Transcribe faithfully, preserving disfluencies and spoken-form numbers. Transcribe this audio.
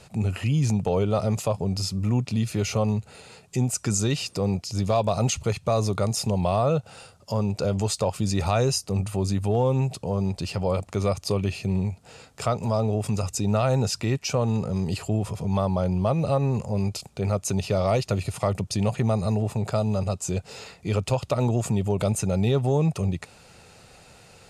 eine Riesenbeule einfach und das Blut lief ihr schon ins Gesicht und sie war aber ansprechbar, so ganz normal und er wusste auch, wie sie heißt und wo sie wohnt und ich habe gesagt, soll ich einen Krankenwagen rufen? Sagt sie, nein, es geht schon, ich rufe mal meinen Mann an und den hat sie nicht erreicht. Da habe ich gefragt, ob sie noch jemanden anrufen kann, dann hat sie ihre Tochter angerufen, die wohl ganz in der Nähe wohnt und die